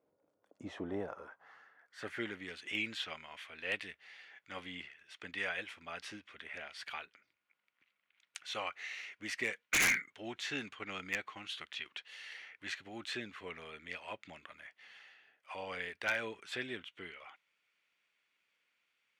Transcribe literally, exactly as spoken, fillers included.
isolerede. Så føler vi os ensomme og forladte, når vi spenderer alt for meget tid på det her skrald. Så vi skal bruge tiden på noget mere konstruktivt. Vi skal bruge tiden på noget mere opmuntrende. Og øh, der er jo selvhjælpsbøger.